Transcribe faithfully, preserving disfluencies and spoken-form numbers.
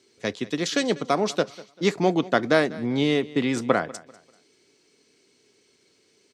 какие-то решения, потому что их могут тогда не переизбрать.